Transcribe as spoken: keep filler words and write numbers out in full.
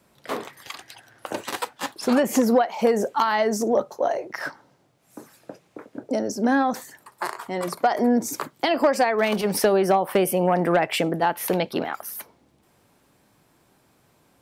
So this is what his eyes look like. And his mouth, and his buttons. And of course I arrange him so he's all facing one direction, but that's the Mickey Mouse.